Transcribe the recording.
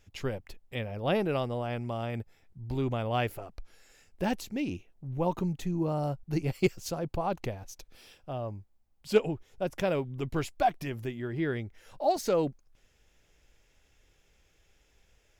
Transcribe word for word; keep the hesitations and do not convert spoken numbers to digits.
tripped, and I landed on the landmine, blew my life up. That's me. Welcome to uh, the A S I podcast. Um, so that's kind of the perspective that you're hearing. Also,